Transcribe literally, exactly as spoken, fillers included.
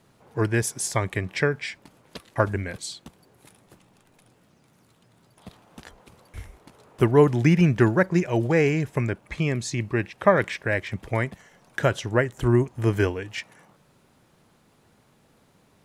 for this sunken church. Hard to miss. The road leading directly away from the P M C Bridge car extraction point cuts right through the village.